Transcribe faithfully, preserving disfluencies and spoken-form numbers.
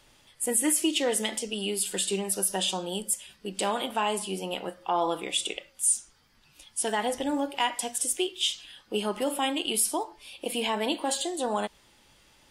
Since this feature is meant to be used for students with special needs, we don't advise using it with all of your students. So that has been a look at text-to-speech. We hope you'll find it useful. If you have any questions or want to